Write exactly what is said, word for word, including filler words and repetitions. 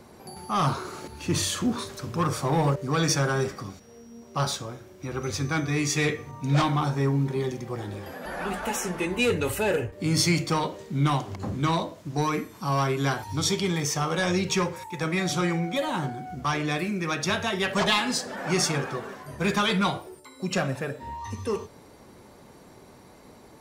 Ah, qué susto, por favor. Igual les agradezco. Paso, eh. Mi representante dice no más de un reality por año. No estás entendiendo, Fer. Insisto, no, no voy a bailar. No sé quién les habrá dicho que también soy un gran bailarín de bachata y aquadance, y es cierto. Pero esta vez no. Escúchame, Fer. Esto